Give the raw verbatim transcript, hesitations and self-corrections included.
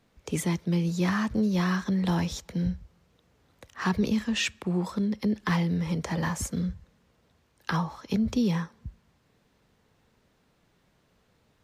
die seit Milliarden Jahren leuchten, haben ihre Spuren in allem hinterlassen, auch in dir.